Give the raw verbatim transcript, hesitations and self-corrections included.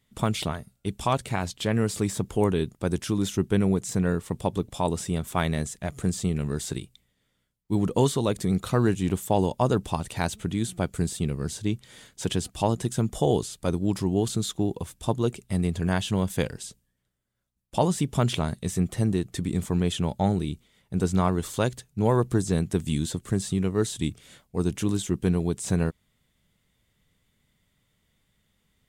Punchline, a podcast generously supported by the Julius Rabinowitz Center for Public Policy and Finance at Princeton University. We would also like to encourage you to follow other podcasts produced by Princeton University, such as Politics and Polls by the Woodrow Wilson School of Public and International Affairs. Policy Punchline is intended to be informational only and does not reflect nor represent the views of Princeton University or the Julius Rabinowitz Center.